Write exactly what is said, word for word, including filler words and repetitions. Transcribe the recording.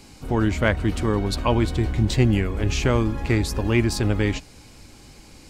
Porter's factory tour was always to continue and showcase the latest innovation.